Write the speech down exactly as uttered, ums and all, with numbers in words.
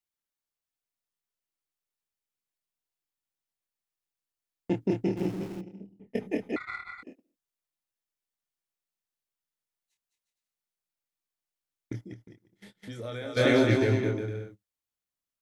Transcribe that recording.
Biz arayan şey oldu.